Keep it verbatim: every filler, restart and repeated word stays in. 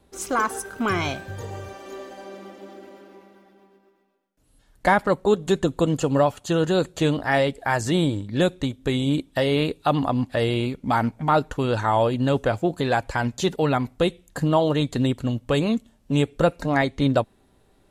slash ខ្មែរការប្រកួតយុទ្ធគុណចម្រុះជ្រើសរើសជើងឯកអាស៊ីលើកទីពីរ A M M A បានបើកធ្វើហើយនៅពហុកីឡដ្ឋានជាតិអូឡ িম্প ពិកក្នុងរាជធានីភ្នំពេញនាព្រឹកថ្ងៃទី